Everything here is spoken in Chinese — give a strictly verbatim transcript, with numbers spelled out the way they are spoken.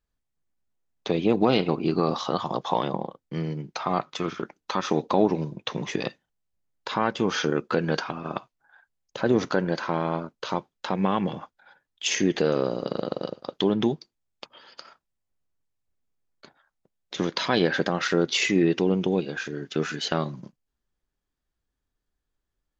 对，因为我也有一个很好的朋友，嗯，他就是他是我高中同学，他就是跟着他，他就是跟着他他他妈妈去的多伦多，就是他也是当时去多伦多也是就是像